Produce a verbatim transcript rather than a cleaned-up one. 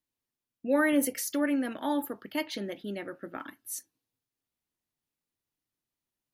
Warren is extorting them all for protection that he never provides.